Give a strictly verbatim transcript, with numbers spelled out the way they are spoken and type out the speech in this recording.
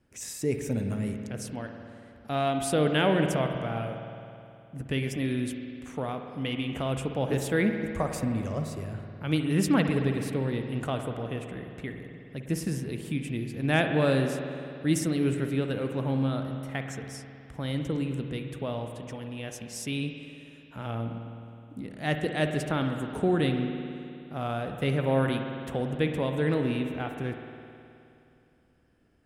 Six in a night. That's smart. Um, so now we're going to talk about the biggest news prop maybe in college football history. With proximity to us, yeah. I mean, this might be the biggest story in college football history, period. Like, this is a huge news. And that was, recently it was revealed that Oklahoma and Texas plan to leave the Big twelve to join the S E C. Um, at, the, at this time of recording, uh, they have already told the Big twelve they're going to leave after